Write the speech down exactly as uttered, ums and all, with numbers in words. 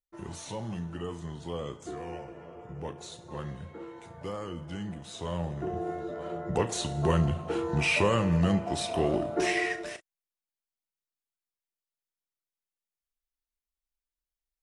Я самый грязный заяц. Бакс в бане, кидаю деньги в сауну. Бакс в бане, мешаем мента с колой.